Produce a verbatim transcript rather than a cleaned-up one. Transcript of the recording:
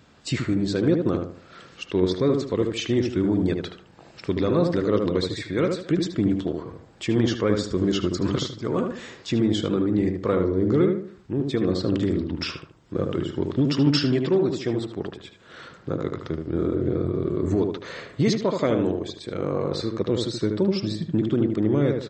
тихо и незаметно, что складывается порой впечатление, что его нет. Что для нас, для граждан Российской Федерации, в принципе, неплохо. Чем меньше правительство вмешивается в наши дела, чем меньше оно меняет правила игры, ну, тем на самом деле лучше. Да, то есть, вот, лучше, лучше не трогать, чем испортить. Да, как это, э, вот. Есть плохая новость, э, которая состоит в том, что действительно никто не понимает,